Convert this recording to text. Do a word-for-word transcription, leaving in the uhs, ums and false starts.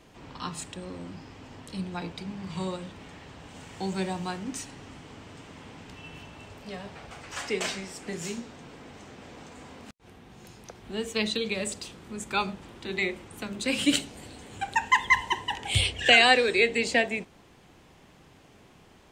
after inviting her over a month. Yeah, still she's busy. The special guest who's come today, some checking. तैयार हो रही है दिशा दी.